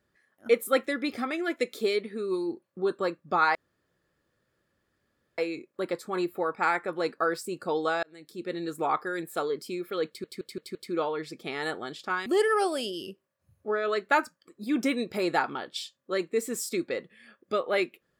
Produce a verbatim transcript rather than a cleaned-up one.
It's like they're becoming like the kid who would like buy like a twenty-four pack of like R C Cola and then keep it in his locker and sell it to you for like two, two, two, two, two dollars a can at lunchtime. Literally. Where like, that's, you didn't pay that much. Like, this is stupid. But like,